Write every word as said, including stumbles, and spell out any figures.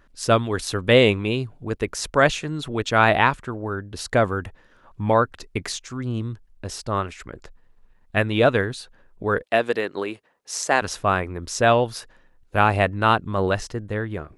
Some were surveying me with expressions which I afterward discovered marked extreme astonishment, and the others were evidently satisfying themselves that I had not molested their young.